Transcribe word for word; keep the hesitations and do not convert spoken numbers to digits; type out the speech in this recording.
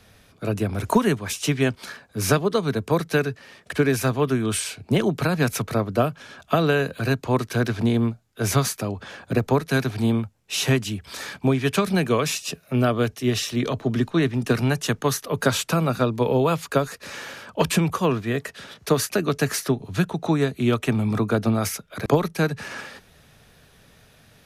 Radia Merkury, właściwie zawodowy reporter, który zawodu już nie uprawia, co prawda, ale reporter w nim został. Reporter w nim siedzi. Mój wieczorny gość, nawet jeśli opublikuje w internecie post o kasztanach albo o ławkach, o czymkolwiek, to z tego tekstu wykukuje i okiem mruga do nas reporter.